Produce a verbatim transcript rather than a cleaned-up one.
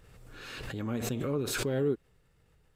Now you might think, oh, the square root.